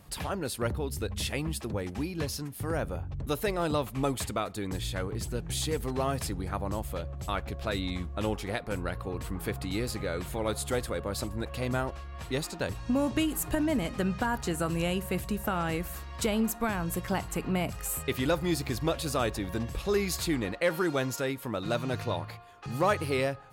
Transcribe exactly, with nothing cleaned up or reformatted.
Timeless records that changed the way we listen forever. The thing I love most about doing this show is the sheer variety we have on offer. I could play you an Audrey Hepburn record from fifty years ago, followed straight away by something that came out yesterday. More beats per minute than badges on the A fifty-five. James Brown's Eclectic Mix. If you love music as much as I do, then please tune in every Wednesday from eleven o'clock, right here